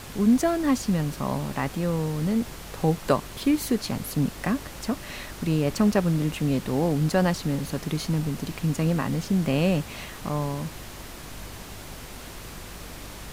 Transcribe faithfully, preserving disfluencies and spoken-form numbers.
운전하시면서 라디오는 더욱더 필수지 않습니까? 그렇죠? 우리 애청자분들 중에도 운전하시면서 들으시는 분들이 굉장히 많으신데 어,